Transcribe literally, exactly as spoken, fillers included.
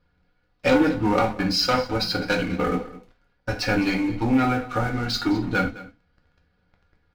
Elliot grew up in southwestern Edinburgh, attending Boonalek Primary School then.